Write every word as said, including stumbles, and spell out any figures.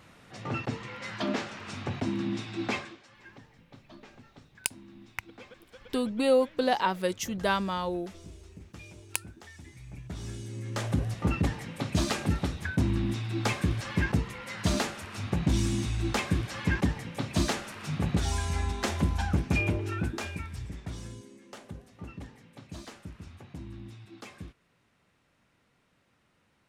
Togbewo kple avetu damawo.